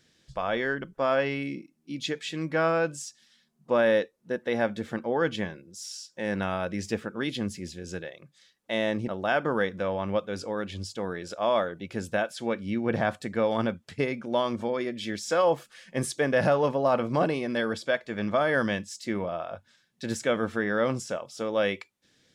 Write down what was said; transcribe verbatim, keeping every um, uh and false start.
inspired by Egyptian gods, but that they have different origins in uh, these different regions he's visiting. And he elaborate, though, on what those origin stories are, because that's what you would have to go on a big, long voyage yourself and spend a hell of a lot of money in their respective environments to uh, to discover for your own self. So, like,